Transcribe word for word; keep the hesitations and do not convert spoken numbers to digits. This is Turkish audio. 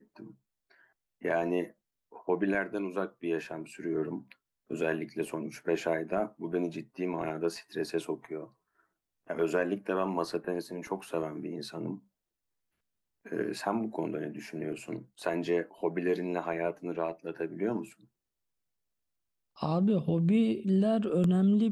ettim. Yani hobilerden uzak bir yaşam sürüyorum. Özellikle son üç beş ayda. Bu beni ciddi manada strese sokuyor. Yani özellikle ben masa tenisini çok seven bir insanım. Ee, sen bu konuda ne düşünüyorsun? Sence hobilerinle hayatını rahatlatabiliyor musun? Abi hobiler önemli